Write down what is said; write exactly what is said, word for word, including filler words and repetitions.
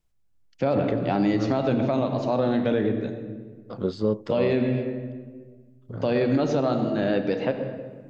فعلا يعني سمعت ان فعلا الاسعار هناك غاليه جدا. بالظبط اه. طيب. طيب مثلا آه، بتحب